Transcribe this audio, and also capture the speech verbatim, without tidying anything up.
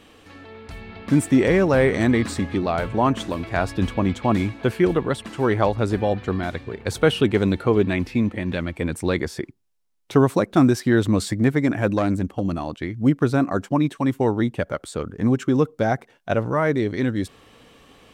Since the A L A and H C P Live launched LungCast in twenty twenty, the field of respiratory health has evolved dramatically, especially given the COVID nineteen pandemic and its legacy. To reflect on this year's most significant headlines in pulmonology, we present our twenty twenty-four recap episode, in which we look back at a variety of interviews